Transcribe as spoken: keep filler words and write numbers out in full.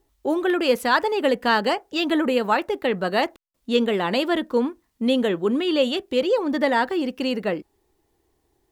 உங்களுடைய சாதனைகளுக்காக எங்களுடைய வாழ்த்துகள், பகத். எங்கள் அனைவருக்கும் நீங்கள் உண்மையிலேயே பெரிய உந்துதலாக இருக்கிறீர்கள்.